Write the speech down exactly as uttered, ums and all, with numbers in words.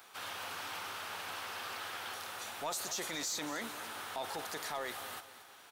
Whilst the chicken is simmering, I'll cook the curry.